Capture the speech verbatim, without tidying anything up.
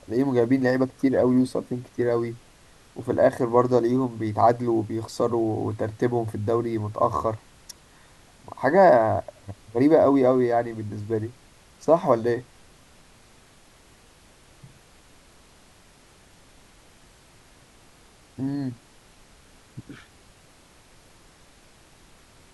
تلاقيهم جايبين لعيبة كتير قوي وصارفين كتير قوي، وفي الاخر برضه الاقيهم بيتعادلوا وبيخسروا وترتيبهم في الدوري متأخر. حاجة غريبة قوي قوي يعني بالنسبة لي. صح ولا ايه؟ امم